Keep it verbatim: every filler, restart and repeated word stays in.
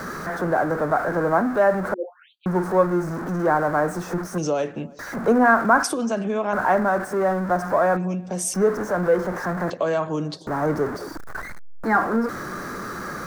Stunde alle relevant werden können, wovor wir sie idealerweise schützen sollten. Inga, magst du unseren Hörern einmal erzählen, was bei eurem Hund passiert ist, an welcher Krankheit euer Hund leidet? Ja, unsere